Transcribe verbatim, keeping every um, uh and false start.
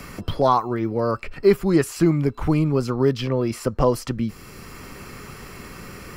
plot rework if we assume the Queen was originally supposed to be